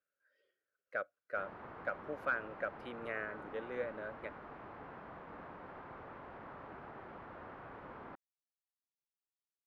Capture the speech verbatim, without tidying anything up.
กับ กับ กับผู้ฟัง กับทีมงานอยู่เรื่อย ๆ เนาะ อย่าง